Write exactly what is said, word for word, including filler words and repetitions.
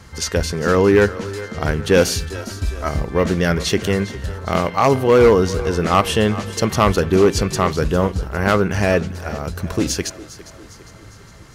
discussing earlier. I'm just uh, rubbing down the chicken. Uh, olive oil is, is an option. Sometimes I do it, sometimes I don't. I haven't had uh, complete success